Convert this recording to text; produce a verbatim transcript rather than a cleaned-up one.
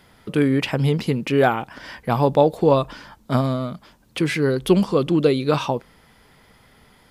对于产品品质啊，然后包括嗯、呃，就是综合度的一个好。